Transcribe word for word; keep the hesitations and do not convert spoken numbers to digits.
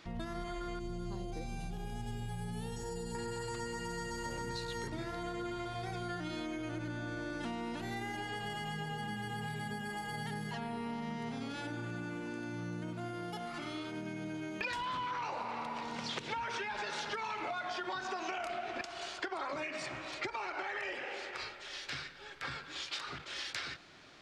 Hi, Brittany. Hello, Missus Brittany. No! No, she has a strong heart. She wants to live. Come on, Liz. Come on, baby.